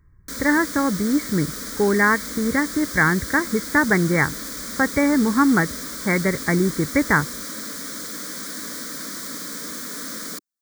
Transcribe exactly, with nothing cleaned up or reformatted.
सत्रह सौ बीस में कोलार सीरा के प्रांत का हिस्सा बन गया। फतेह मुहम्मद हैदर अली के पिता